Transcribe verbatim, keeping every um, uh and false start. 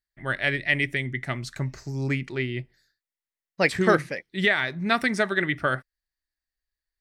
where anything becomes completely like too, perfect. Yeah, nothing's ever going to be perfect.